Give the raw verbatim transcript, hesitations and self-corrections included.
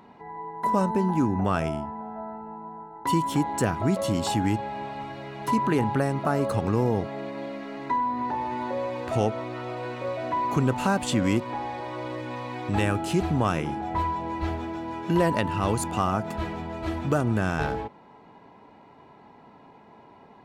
ความเป็นอยู่ใหม่ที่คิดจากวิถีชีวิตที่เปลี่ยนแปลงไปของโลกพบคุณภาพชีวิตแนวคิดใหม่ Land and House Park บางนา